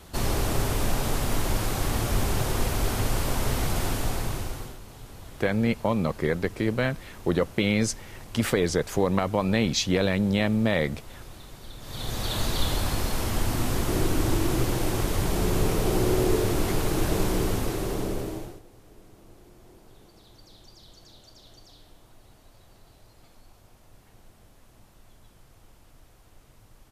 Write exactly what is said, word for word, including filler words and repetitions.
tenni annak érdekében, hogy a pénz kifejezett formában ne is jelenjen meg.